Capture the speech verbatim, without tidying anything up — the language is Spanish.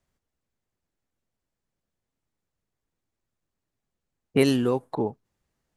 Qué loco.